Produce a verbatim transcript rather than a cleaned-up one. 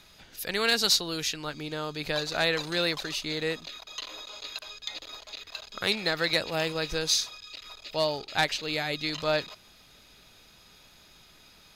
If anyone has a solution, let me know, because I'd really appreciate it. I never get lag like this. Well, actually, yeah, I do, but